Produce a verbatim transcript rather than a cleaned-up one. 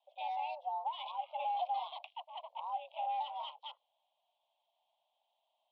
Angel.